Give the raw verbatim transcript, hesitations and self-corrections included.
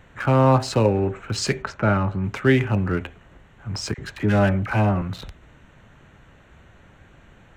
Car sold for six thousand three hundred and sixty-nine pounds.